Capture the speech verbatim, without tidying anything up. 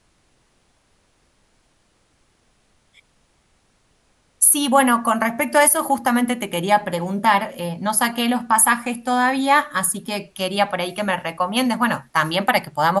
Sí, bueno, con respecto a eso, justamente te quería preguntar, eh, no saqué los pasajes todavía, así que quería por ahí que me recomiendes, bueno, también para que podamos